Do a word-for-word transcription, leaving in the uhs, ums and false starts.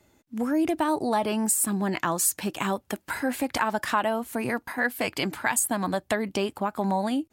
Worried about letting someone else pick out the perfect avocado for your perfect impress them on the third date guacamole?